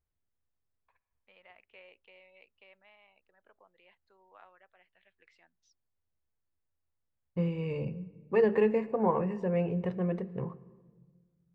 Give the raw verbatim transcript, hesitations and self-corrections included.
Mira, ¿qué, qué, qué me, qué me propondrías tú ahora para estas reflexiones? Eh, bueno, creo que es como a veces también internamente tenemos